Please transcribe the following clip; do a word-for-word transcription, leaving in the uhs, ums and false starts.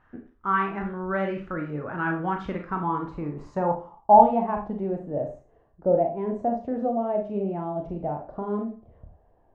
I am ready for you, and I want you to come on too. So all you have to do is this. Go to ancestors alive genealogy dot com.